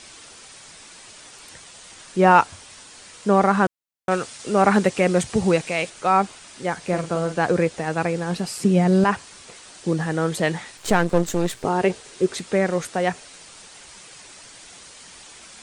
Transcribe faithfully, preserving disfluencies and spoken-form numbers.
Ja Noorahan, on, Noorahan tekee myös puhujakeikkaa ja kertoo tätä yrittäjätarinaansa siellä, kun hän on sen Jungle Juice Barin yksi perustaja.